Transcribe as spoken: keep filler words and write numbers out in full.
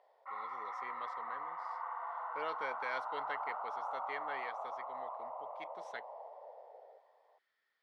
Entonces así más o menos. Pero te, te das cuenta que pues esta tienda ya está así como que un poquito sac